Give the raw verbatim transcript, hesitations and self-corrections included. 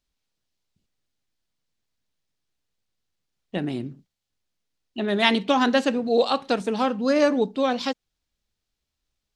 تمام. تمام، يعني بتوع هندسة بيبقوا أكتر في الhardware وبتوع الحاسب